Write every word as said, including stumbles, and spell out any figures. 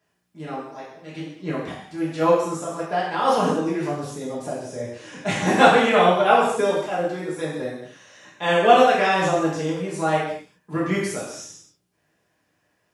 you know, like making, you know, doing jokes and stuff like that. Now I was one of the leaders on this team, I'm sad to say. You know, but I was still kind of doing the same thing. And one of the guys on the team, he's like, rebukes us.